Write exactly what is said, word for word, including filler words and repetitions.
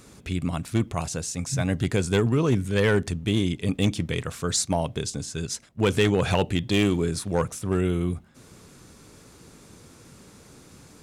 Piedmont Food Processing Center, because they're really there to be an incubator for small businesses. What they will help you do is work through